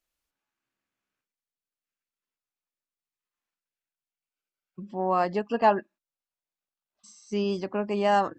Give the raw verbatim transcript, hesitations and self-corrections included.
Buah, yo creo que habl- sí, yo creo que ya